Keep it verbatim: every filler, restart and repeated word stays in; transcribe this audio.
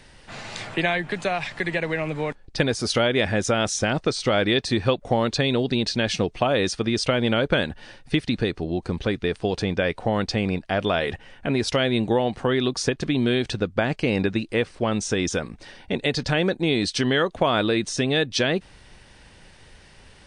You know, good to, good to get a win on the board. Tennis Australia has asked South Australia to help quarantine all the international players for the Australian Open. fifty people will complete their fourteen-day quarantine in Adelaide, and the Australian Grand Prix looks set to be moved to the back end of the F one season. In entertainment news, Jamiroquai lead singer Jake